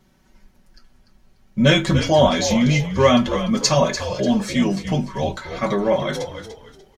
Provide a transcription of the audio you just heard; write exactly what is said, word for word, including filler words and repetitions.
No Comply's unique brand of metallic, horn-fueled punk rock had arrived.